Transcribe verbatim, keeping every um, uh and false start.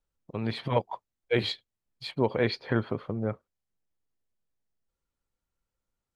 Und ich brauche echt, ich brauche echt Hilfe von dir.